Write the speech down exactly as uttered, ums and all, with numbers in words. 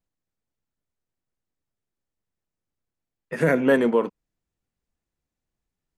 الالماني برضه.